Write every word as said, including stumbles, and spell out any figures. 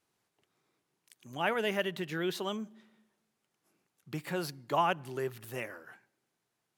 And why were they headed to Jerusalem? Because God lived there.